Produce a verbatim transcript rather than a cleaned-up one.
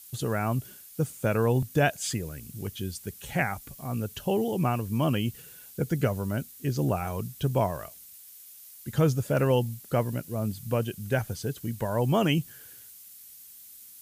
around the federal debt ceiling, which is the cap on the total amount of money that the government is allowed to borrow. Because the federal government runs budget deficits, we borrow money